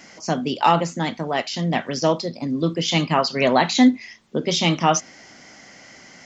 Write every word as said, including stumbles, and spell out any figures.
of the August ninth election that resulted in Lukashenko's re-election. Lukashenko